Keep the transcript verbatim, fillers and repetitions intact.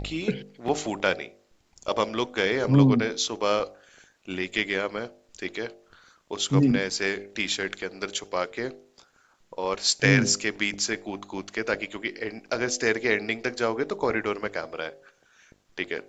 कि वो फूटा नहीं। अब हम लोग गए, हम लोगों ने सुबह लेके गया मैं, ठीक है, उसको अपने ऐसे टी शर्ट के अंदर छुपा के और स्टेयर्स के बीच से कूद कूद के, ताकि क्योंकि एंड, अगर स्टेयर के एंडिंग तक जाओगे तो कॉरिडोर में कैमरा है, ठीक है,